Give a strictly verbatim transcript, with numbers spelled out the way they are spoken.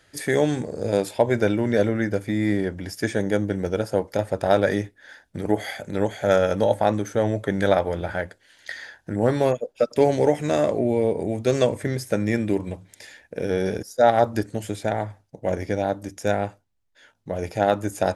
في يوم آه، صحابي دلوني قالوا لي ده في بلاي ستيشن جنب المدرسة وبتاع، فتعالى ايه نروح نروح آه، نقف عنده شوية وممكن نلعب ولا حاجة. المهم خدتهم ورحنا و- وفضلنا واقفين مستنيين دورنا. آه، الساعة عدت نص ساعة، وبعد كده عدت ساعة، وبعد كده عدت